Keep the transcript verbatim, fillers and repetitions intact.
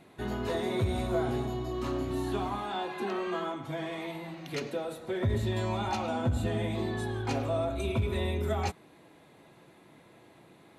Kept us patient while I changed. Never even crossed.